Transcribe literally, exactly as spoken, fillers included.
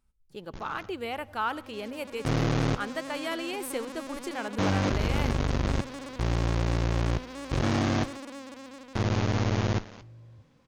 எங்க பாட்டி வேற காலுக்கு எண்ணெய தேய்ச்சி அந்த கையாலேயே செவுத்த புடிச்சு நடந்து வராங்களே.